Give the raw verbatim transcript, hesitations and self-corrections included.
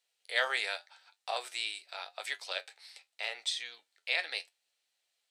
area of the uh, of your clip and to animate